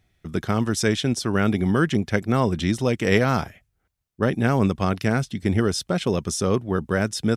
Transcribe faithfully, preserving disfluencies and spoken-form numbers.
of the conversation surrounding emerging technologies like A I. Right now on the podcast, you can hear a special episode where Brad Smith